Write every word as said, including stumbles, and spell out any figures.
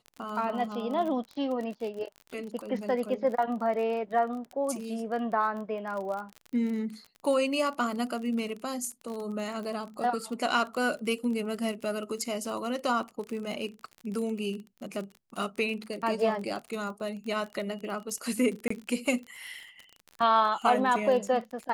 हाँ हाँ आना चाहिए ना, हाँ। रुचि होनी चाहिए कि बिल्कुल किस तरीके बिल्कुल। से रंग भरे, रंग को जी। जीवन दान देना हुआ। हुँ। कोई नहीं, आप आना कभी मेरे पास, तो मैं अगर आपका अ, कुछ मतलब आपका देखूँगी मैं घर पे, अगर कुछ ऐसा होगा ना तो आपको भी मैं एक दूँगी, मतलब अ, पेंट हाँ करके जी, हाँ जाऊँगी जी। आपके वहाँ पर, याद करना फिर आप उसको देख-देख के। हाँ, हाँ और मैं जी, आपको हाँ एक दो जी। एक्सरसाइज़